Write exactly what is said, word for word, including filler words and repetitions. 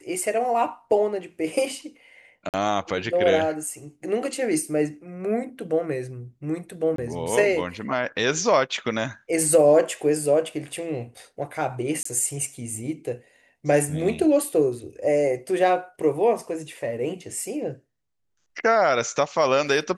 Esse era uma lapona de peixe Ah, pode crer. dourado, assim. Eu nunca tinha visto, mas muito bom mesmo. Muito bom mesmo. Oh, Você, bom demais. Exótico, né? exótico, exótico. Ele tinha um- uma cabeça, assim, esquisita, mas muito Sim. gostoso. É, tu já provou umas coisas diferentes, assim, ó? Cara, você tá falando aí, eu tô